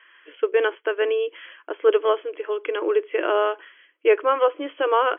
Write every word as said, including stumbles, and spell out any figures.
sobě nastavený a sledovala jsem ty holky na ulici a jak mám vlastně sama